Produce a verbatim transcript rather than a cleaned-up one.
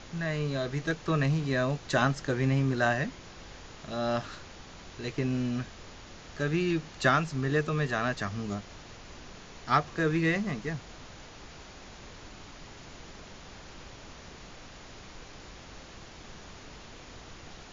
नहीं, अभी तक तो नहीं गया हूँ, चांस कभी नहीं मिला है। आ, लेकिन कभी चांस मिले तो मैं जाना चाहूँगा। आप कभी गए हैं क्या?